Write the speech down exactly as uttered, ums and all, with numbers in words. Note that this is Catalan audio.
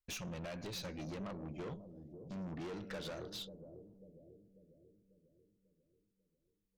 els homenatges a Guillem Agulló i Muriel Casals.